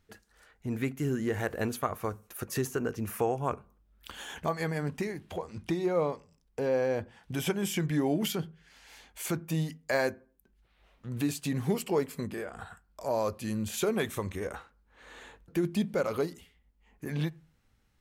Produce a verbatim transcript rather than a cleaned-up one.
en vigtighed i at have et ansvar for, for tilstanden af dine forhold? Nå, men jamen, det, det er jo øh, det er sådan en symbiose, fordi at hvis din hustru ikke fungerer, og din søn ikke fungerer, det er jo dit batteri.